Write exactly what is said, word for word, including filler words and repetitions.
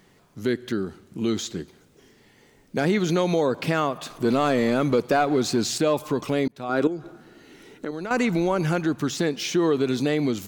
Victor Lustig. Now, he was no more a count than I am, but that was his self-proclaimed title. And we're not even one hundred percent sure that his name was